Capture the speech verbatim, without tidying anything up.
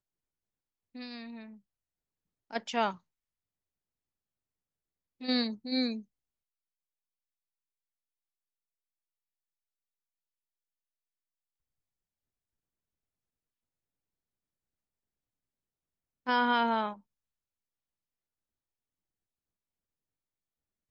हम्म हम्म। अच्छा। हम्म हम्म। हाँ हाँ हाँ।